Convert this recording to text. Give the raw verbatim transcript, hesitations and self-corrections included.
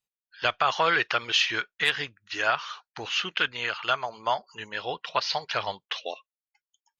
La parole est à Monsieur Éric Diard, pour soutenir l'amendement numéro trois cent quarante-trois.